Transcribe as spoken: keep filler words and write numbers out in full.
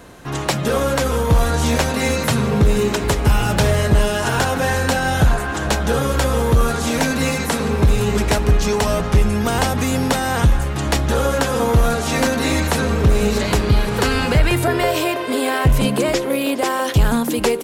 Don't know what you did to me, Abena, Abena. Don't know what you did to me. We can put you up in my bima. Don't know what you did to me. Mm, baby, from your hit me, I forget reader. Can't forget